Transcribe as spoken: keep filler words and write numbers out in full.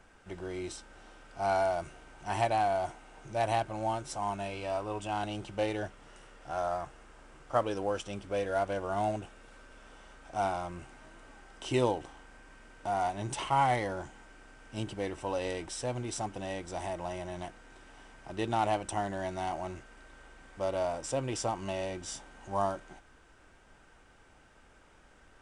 degrees. Uh, I had a, that happen once on a uh, Little Giant incubator. Uh, probably the worst incubator I've ever owned. Um, killed uh, an entire incubator full of eggs, seventy something eggs I had laying in it. I did not have a turner in that one, but uh, seventy something eggs weren't